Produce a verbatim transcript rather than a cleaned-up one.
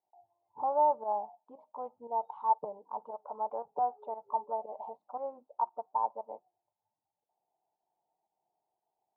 However, this could not happen until Commodore Percher completed his cruise of the Pacific.